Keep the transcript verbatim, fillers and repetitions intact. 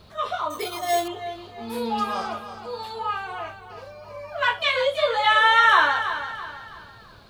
หอมทีนึงรักแกที่สุดเลยอ่ะ